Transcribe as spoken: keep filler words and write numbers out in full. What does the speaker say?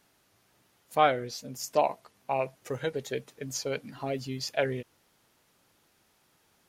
Fires and stock are prohibited in certain high-use areas.